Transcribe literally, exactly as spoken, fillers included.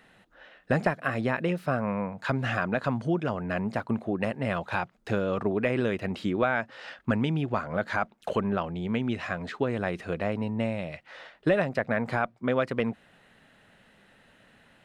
หลังจากอายะได้ฟังคำถามและคำพูดเหล่านั้นจากคุณครูแนะแนวครับเธอรู้ได้เลยทันทีว่ามันไม่มีหวังแล้วครับคนเหล่านี้ไม่มีทางช่วยอะไรเธอได้แน่ๆและหลังจากนั้นครับไม่ว่าจะเป็น